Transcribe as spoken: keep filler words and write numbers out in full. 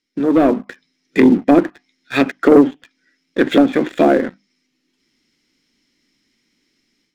No doubt, the impact had caused a flash of fire.